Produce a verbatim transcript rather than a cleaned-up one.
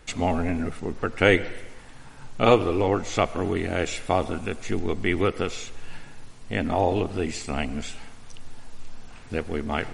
This morning, if we partake of the Lord's Supper, we ask, Father, that you will be with us in all of these things, that we might